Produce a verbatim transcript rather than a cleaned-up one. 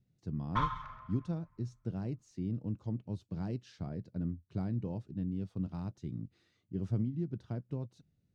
Mal. Jutta ist dreizehn und kommt aus Breitscheid, einem kleinen Dorf in der Nähe von Ratingen. Ihre Familie betreibt dort